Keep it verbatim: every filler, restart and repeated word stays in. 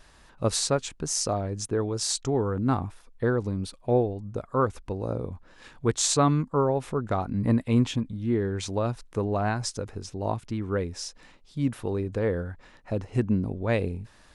Of such besides there was store enough, heirlooms old, the earth below, which some earl forgotten in ancient years left the last of his lofty race, heedfully there had hidden away.